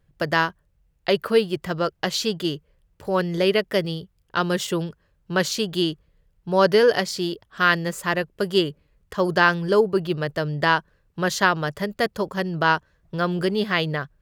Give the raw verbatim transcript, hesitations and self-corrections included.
ꯄꯗ ꯑꯩꯈꯣꯏꯒꯤ ꯊꯕꯛ ꯑꯁꯤꯒꯤ ꯐꯣꯟ ꯂꯩꯔꯛꯀꯅꯤ ꯑꯃꯁꯨꯡ ꯃꯁꯤꯒꯤ ꯃꯣꯗꯦꯜ ꯑꯁꯤ ꯍꯥꯟꯅ ꯁꯥꯔꯛꯄꯒꯤ ꯊꯧꯗꯥꯡ ꯂꯧꯕꯒꯤ ꯃꯇꯝꯗ ꯃꯁꯥ ꯃꯊꯟꯇ ꯊꯣꯛꯍꯟꯕ ꯉꯝꯒꯅꯤ ꯍꯥꯏꯅ